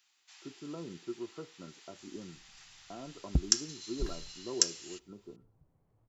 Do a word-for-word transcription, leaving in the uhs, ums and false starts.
Cuchulainn took refreshments at the inn, and on leaving realized Loeg was missing.